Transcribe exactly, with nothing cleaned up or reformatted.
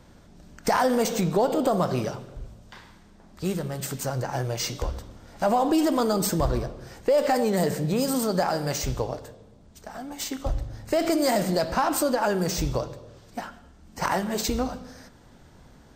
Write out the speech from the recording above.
Der allmächtige Gott oder Maria? Jeder Mensch wird sagen, der allmächtige Gott. Ja, warum betet man dann zu Maria? Wer kann Ihnen helfen? Jesus oder der allmächtige Gott? Der allmächtige Gott. Wer kann Ihnen helfen? Der Papst oder der allmächtige Gott? Ja, der allmächtige Gott.